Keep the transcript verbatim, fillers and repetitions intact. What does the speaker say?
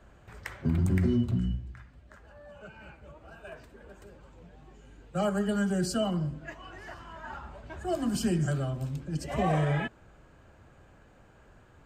Now we're gonna do a song from the Machine Head album. It's called